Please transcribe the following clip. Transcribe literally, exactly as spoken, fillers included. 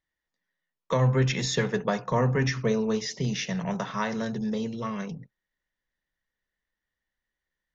Corbridge is served by Corbridge railway station on the Highland Main Line.